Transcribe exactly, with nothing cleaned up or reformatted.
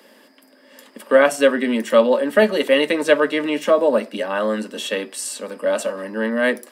If grass is ever giving you trouble, and frankly, if anything's ever given you trouble, like the islands or the shapes or the grass aren't rendering right,